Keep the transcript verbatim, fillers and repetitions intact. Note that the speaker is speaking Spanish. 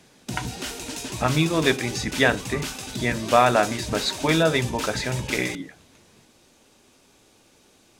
Amigo de Principiante, quien va a la misma escuela de invocación que ella.